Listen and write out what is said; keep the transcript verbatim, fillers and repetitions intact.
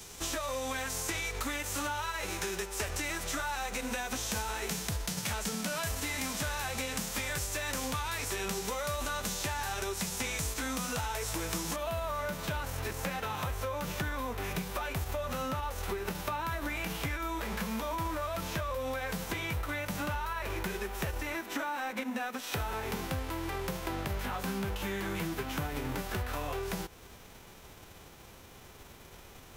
Show where secrets lie. The detective dragon never shy. Chasm the dim dragon, fierce and wise. In a world of shadows he sees through lies. With a roar of justice and a heart so true, he fights for the lost with a fiery hue. In Komuro, show where secrets lie. The detective dragon never shy. Chasm the Kiryu, the dragon with the cause.